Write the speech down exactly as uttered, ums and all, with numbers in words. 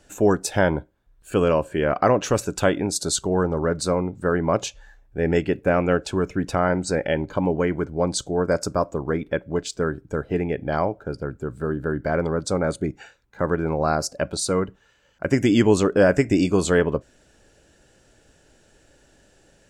four ten Philadelphia. I don't trust the Titans to score in the red zone very much. They may get down there two or three times and come away with one score. That's about the rate at which they're they're hitting it now, because they're they're very, very bad in the red zone, as we covered in the last episode. I think the Eagles are I think the Eagles are able to